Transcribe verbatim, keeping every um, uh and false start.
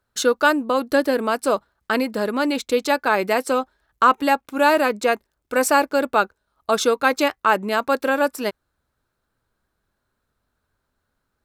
अशोकान बौध्द धर्माचो आनी धर्मनिश्ठेच्या कायद्याचो आपल्या पुराय राज्यांत प्रसार करपाक अशोकाचें आज्ञापत्र रचलें.